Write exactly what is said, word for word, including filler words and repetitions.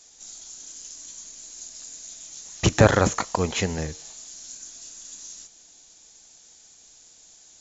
пидораска конченая